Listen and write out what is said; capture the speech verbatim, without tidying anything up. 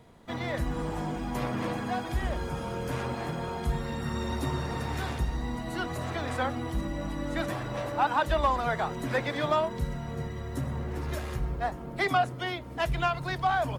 Excuse me, sir. Excuse me. How'd your loan work out? Did they give you a loan? He must be economically viable.